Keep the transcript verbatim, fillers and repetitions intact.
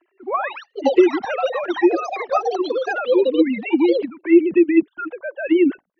Como vizinha do P M D B de Santa Catarina,